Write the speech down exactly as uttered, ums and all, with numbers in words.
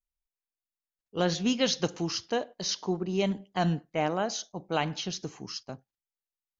Les bigues de fusta es cobrien amb teles o planxes de fusta.